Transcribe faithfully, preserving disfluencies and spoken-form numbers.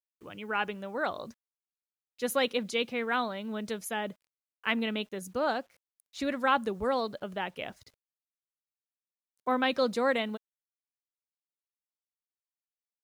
one. You're robbing the world. Just like if J K Rowling wouldn't have said, I'm going to make this book, she would have robbed the world of that gift. Or Michael Jordan.